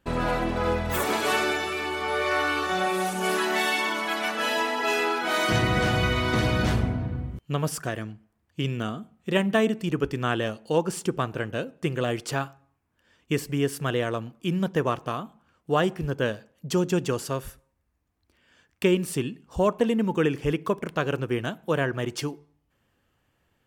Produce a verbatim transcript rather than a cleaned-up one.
നമസ്കാരം. ഇന്ന് രണ്ടായിരത്തി ഇരുപത്തിനാല് ഓഗസ്റ്റ് പന്ത്രണ്ട് തിങ്കളാഴ്ച. എസ് ബി എസ് മലയാളം ഇന്നത്തെ വാർത്ത വായിക്കുന്നത് ജോജോ ജോസഫ്. കെയ്ൻസിൽ ഹോട്ടലിന് മുകളിൽ ഹെലികോപ്റ്റർ തകർന്നു വീണ് ഒരാൾ മരിച്ചു.